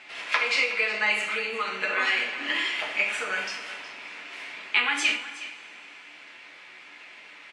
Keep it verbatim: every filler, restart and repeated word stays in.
Make sure you get a nice green one though, right? Excellent. And once you